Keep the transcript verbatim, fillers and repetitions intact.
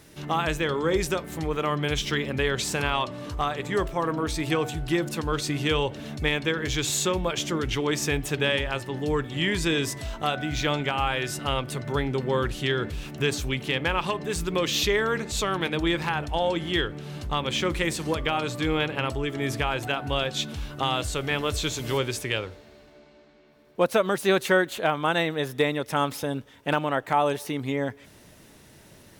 Uh, as they are raised up from within our ministry and they are sent out. Uh, if you're a part of Mercy Hill, if you give to Mercy Hill, man, there is just so much to rejoice in today as the Lord uses uh, these young guys um, to bring the word here this weekend. Man, I hope this is the most shared sermon that we have had all year, um, a showcase of what God is doing, and I believe in these guys that much. Uh, so, man, let's just enjoy this together. What's up, Mercy Hill Church? Uh, my name is Daniel Thompson, and I'm on our college team here.